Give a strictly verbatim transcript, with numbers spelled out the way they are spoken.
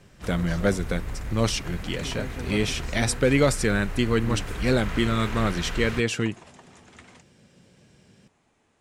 vezetett, nos, ő kiesett. És ez pedig azt jelenti, hogy most jelen pillanatban az is kérdés, hogy